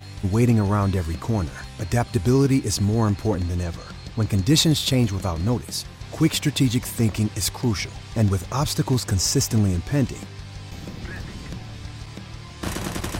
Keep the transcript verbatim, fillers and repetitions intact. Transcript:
waiting around every corner, adaptability is more important than ever. When conditions change without notice, quick strategic thinking is crucial. And with obstacles consistently impending,